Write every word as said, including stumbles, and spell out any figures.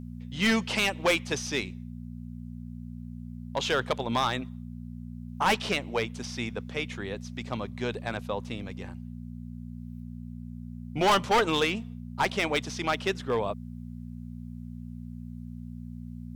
you can't wait to see? I'll share a couple of mine. I can't wait to see the Patriots become a good N F L team again. More importantly, I can't wait to see my kids grow up.